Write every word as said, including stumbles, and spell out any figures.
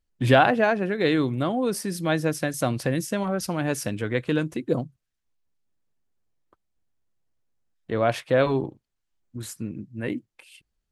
Já, já, já joguei. O- Não esses mais recentes, não. Não sei nem se tem uma versão mais recente. Joguei aquele antigão. Eu acho que é o, o Snake.